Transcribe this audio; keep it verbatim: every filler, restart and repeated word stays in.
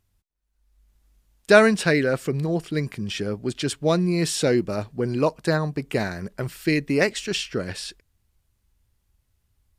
Darren Taylor from North Lincolnshire was just one year sober when lockdown began and feared the extra stress